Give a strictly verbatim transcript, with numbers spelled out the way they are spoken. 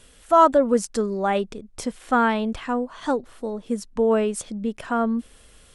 Father was delighted to find how helpful his boys had become.